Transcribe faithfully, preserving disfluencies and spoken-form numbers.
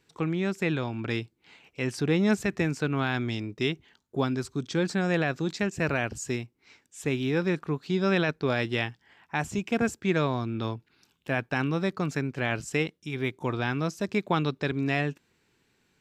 colmillos del hombre. El sureño se tensó nuevamente cuando escuchó el sonido de la ducha al cerrarse, seguido del crujido de la toalla, así que respiró hondo, tratando de concentrarse y recordándose que cuando terminara el